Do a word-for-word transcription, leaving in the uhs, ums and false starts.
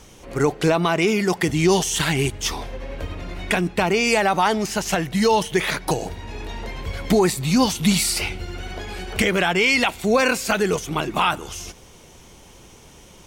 Proclamaré lo que Dios ha hecho. Cantaré alabanzas al Dios de Jacob. Pues Dios dice: quebraré la fuerza de los malvados.